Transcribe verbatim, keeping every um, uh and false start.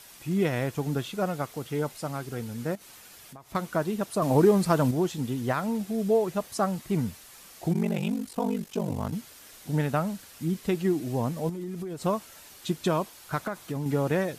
뒤에 조금 더 시간을 갖고 재협상하기로 했는데 막판까지 협상 어려운 사정 무엇인지 양 후보 협상팀 국민의힘 성일종 의원, 국민의당 이태규 의원 오늘 일 부에서 직접 각각 연결해